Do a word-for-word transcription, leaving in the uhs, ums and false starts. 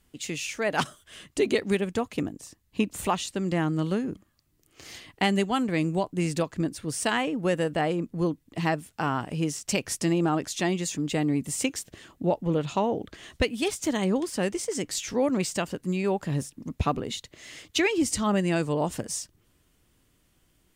his shredder to get rid of documents. He'd flush them down the loo. And they're wondering what these documents will say, whether they will have uh, his text and email exchanges from January the sixth. What will it hold? But yesterday also, this is extraordinary stuff that the New Yorker has published. During his time in the Oval Office,